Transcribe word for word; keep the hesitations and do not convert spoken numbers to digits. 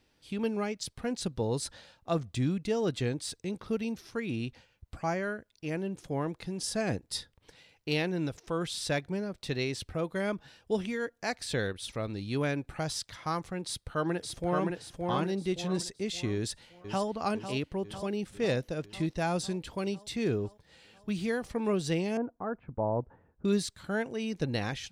human rights principles of due diligence, including free, prior, and informed consent. And in the first segment of today's program, we'll hear excerpts from the U N Press Conference Permanent Forum Permanent on Indigenous Forum, Issues Forum, held on held, April twenty-fifth of two thousand twenty-two. We hear from Roseanne Archibald, who is currently the National